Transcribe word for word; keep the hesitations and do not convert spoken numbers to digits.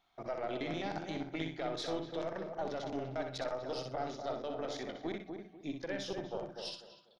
De la línia implica al seu torn el desmuntatge dels dos pals de doble circuit i tres suports.